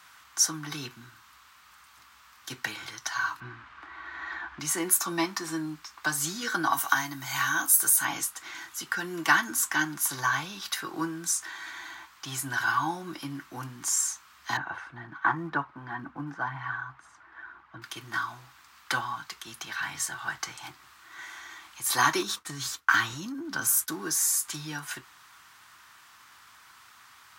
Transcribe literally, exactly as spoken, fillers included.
zum Leben gebildet haben. Und diese Instrumente sind, basieren auf einem Herz, das heißt, sie können ganz, ganz leicht für uns diesen Raum in uns eröffnen, andocken an unser Herz. Und genau dort geht die Reise heute hin. Jetzt lade ich dich ein, dass du es dir für